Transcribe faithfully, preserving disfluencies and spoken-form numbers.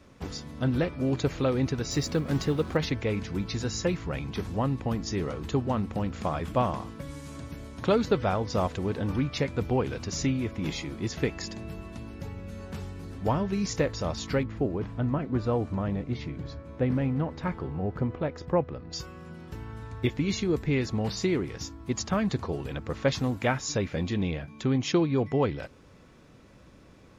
and let water flow into the system until the pressure gauge reaches a safe range of one point zero to one point five bar. Close the valves afterward and recheck the boiler to see if the issue is fixed. While these steps are straightforward and might resolve minor issues, they may not tackle more complex problems. If the issue appears more serious, it's time to call in a professional gas-safe engineer to ensure your boiler